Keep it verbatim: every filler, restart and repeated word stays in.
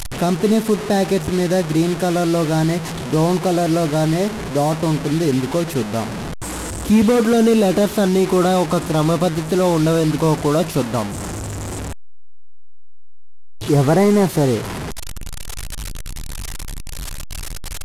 Company food packets మీద green కలర్లో కానీ బ్రౌన్ కలర్లో కానీ డాట్ ఉంటుంది, ఎందుకో చూద్దాం. కీబోర్డ్లోని లెటర్స్ అన్నీ కూడా ఒక క్రమ పద్ధతిలో ఉండవెందుకో కూడా చూద్దాం. ఎవరైనా సరే